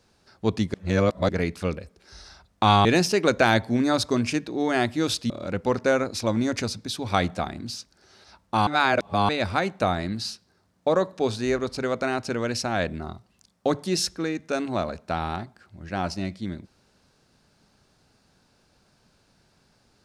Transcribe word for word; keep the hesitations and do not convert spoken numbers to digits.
od té Hail a Grateful Dead. A jeden z těch letáků měl skončit u nějakého Steve, reportér slavného časopisu High Times. A High Times o rok později, v roce devatenáct set devadesát jedna, otiskli tenhle leták, možná s nějakými